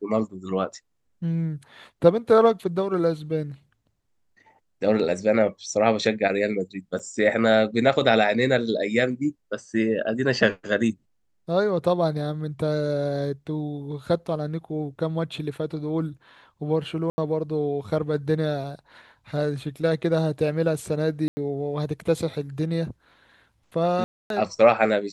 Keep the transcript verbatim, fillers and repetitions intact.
رونالدو دلوقتي. امم. طب انت ايه رايك في الدوري الاسباني؟ الدوري الاسباني أنا بصراحه بشجع ريال مدريد، بس احنا بناخد على عينينا الايام دي، بس ادينا شغالين. ايوه طبعا يا عم انت. انتوا خدتوا على انكم كام ماتش اللي فاتوا دول، وبرشلونه برضو خربت الدنيا. ه- شكلها كده هتعملها السنه دي وهتكتسح الدنيا. ف. بصراحه انا